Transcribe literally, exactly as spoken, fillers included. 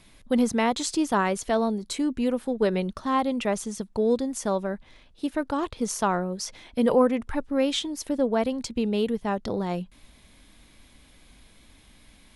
When His Majesty's eyes fell on the two beautiful women clad in dresses of gold and silver, he forgot his sorrows and ordered preparations for the wedding to be made without delay.